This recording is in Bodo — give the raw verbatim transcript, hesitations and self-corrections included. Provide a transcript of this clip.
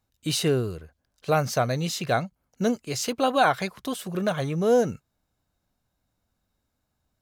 इसोर, लान्स जानायनि सिगां नों एसेब्लाबो आखाइखौथ' सुग्रोनो हायोमोन!